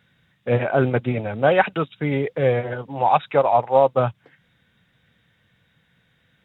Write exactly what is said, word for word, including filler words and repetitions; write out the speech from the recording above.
المدينة. ما يحدث في معسكر عرابة